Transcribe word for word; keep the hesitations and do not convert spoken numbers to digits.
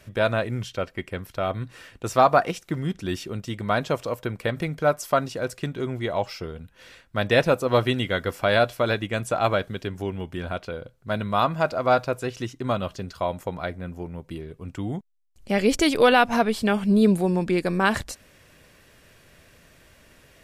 Berner Innenstadt gekämpft haben. Das war aber echt gemütlich und die Gemeinschaft auf dem Campingplatz fand ich als Kind irgendwie auch schön. Mein Dad hat es aber weniger gefeiert, weil er die ganze Arbeit mit dem Wohnmobil hatte. Meine Mom hat aber tatsächlich immer noch den Traum vom eigenen Wohnmobil. Und du? Ja, richtig Urlaub habe ich noch nie im Wohnmobil gemacht.